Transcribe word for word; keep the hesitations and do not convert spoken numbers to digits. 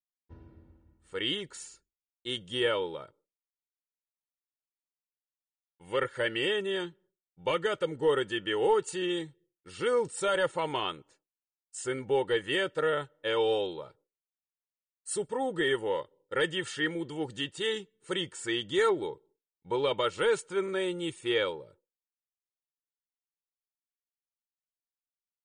Фрикс и Гелла. В Архамене, богатом городе Биотии, жил царь Афамант, сын бога ветра Эола. Супруга его, родившая ему двух детей, Фрикса и Геллу, была божественная Нефела.